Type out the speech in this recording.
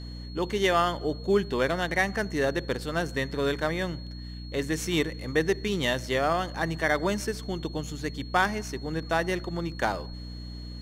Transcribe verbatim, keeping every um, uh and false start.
lo que llevaban oculto era una gran cantidad de personas dentro del camión. Es decir, en vez de piñas, llevaban a nicaragüenses junto con sus equipajes, según detalla el comunicado.